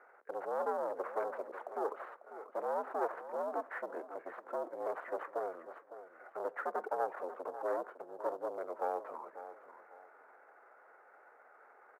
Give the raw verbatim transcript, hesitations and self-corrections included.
It is not only the friends of his course, but also a splendid tribute to his two illustrious friends, and a tribute also to the great and incredible men of all time.